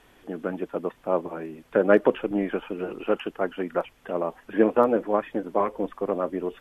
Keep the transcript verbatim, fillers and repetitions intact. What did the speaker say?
nie będzie ta dostawa i te najpotrzebniejsze rzeczy także i dla szpitala związane właśnie z walką z koronawirusem.